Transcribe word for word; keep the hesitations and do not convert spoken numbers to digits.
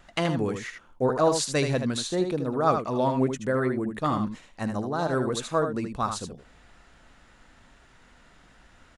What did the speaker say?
ambush, or else they had mistaken the route along which Barry would come, and the latter was hardly possible.